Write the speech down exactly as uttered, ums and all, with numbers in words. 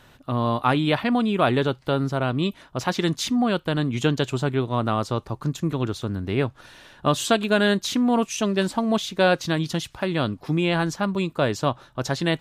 어, 아이의 할머니로 알려졌던 사람이 사실은 친모였다는 유전자 조사 결과가 나와서 더 큰 충격을 줬었는데요. 어, 수사기관은 친모로 추정된 성모 씨가 지난 이천십팔 년 구미의 한 산부인과에서 어, 자신의